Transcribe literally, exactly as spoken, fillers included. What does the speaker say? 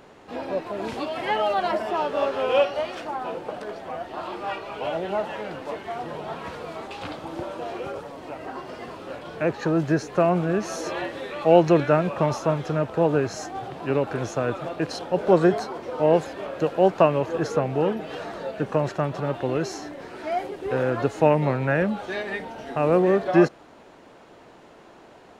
İttiler onlar aşağı doğru. Actually, this town is older than Constantinopolis, European side. It's opposite of the old town of Istanbul, the Constantinopolis, uh, the former name. However, this